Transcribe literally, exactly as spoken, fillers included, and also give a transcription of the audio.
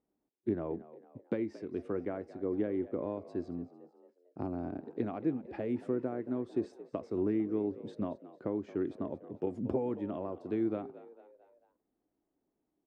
you know, basically for a guy to go, yeah, you've got autism. And, uh, you know, I didn't pay for a diagnosis. That's illegal. It's not kosher. It's not above board. You're not allowed to do that.